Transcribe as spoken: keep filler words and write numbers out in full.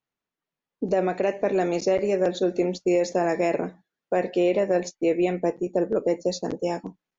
Demacrat per la misèria dels últims dies de la guerra, perquè era dels qui havien patit el bloqueig de Santiago.